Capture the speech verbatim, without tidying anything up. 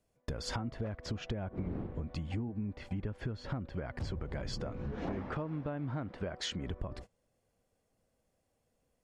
das Handwerk zu stärken und die Jugend wieder fürs Handwerk zu begeistern. Willkommen beim Handwerksschmiede-Podcast.